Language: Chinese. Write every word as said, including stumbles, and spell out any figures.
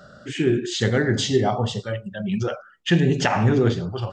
去写个日期，然后写个你的名字，甚至你假名字都行，无所谓。